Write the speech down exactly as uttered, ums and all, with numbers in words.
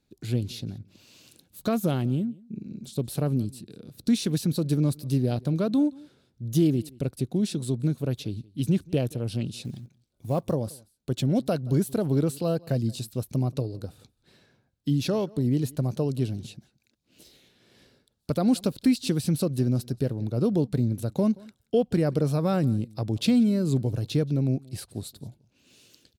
женщины. В Казани, чтобы сравнить, в тысяча восемьсот девяносто девятом году девять практикующих зубных врачей, из них пятеро женщины. Вопрос. Почему так быстро выросло количество стоматологов? И еще появились стоматологи-женщины. Потому что в тысяча восемьсот девяносто первом году был принят закон о преобразовании обучения зубоврачебному искусству.